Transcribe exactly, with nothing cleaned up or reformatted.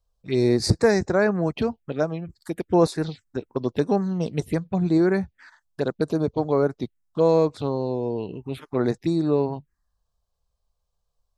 Eh, sí te distrae mucho, ¿verdad? A mí, ¿qué te puedo decir? De- cuando tengo mi- mis tiempos libres, de repente me pongo a ver TikToks o cosas por el estilo.